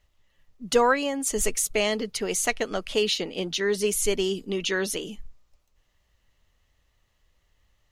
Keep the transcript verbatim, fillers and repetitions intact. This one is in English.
Dorrian's has expanded to a second location in Jersey City, New Jersey.